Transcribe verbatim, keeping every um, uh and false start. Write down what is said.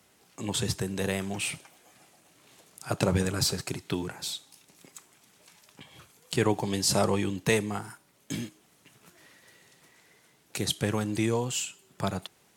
nos extenderemos a través de las Escrituras. Quiero comenzar hoy un tema que espero en Dios para